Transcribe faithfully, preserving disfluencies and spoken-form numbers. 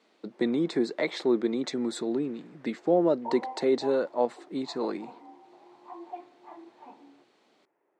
But Benito is actually Benito Mussolini, the former dictator of Italy.